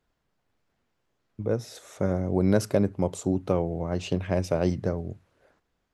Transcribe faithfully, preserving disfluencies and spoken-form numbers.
بس ف والناس كانت مبسوطة وعايشين حياة سعيدة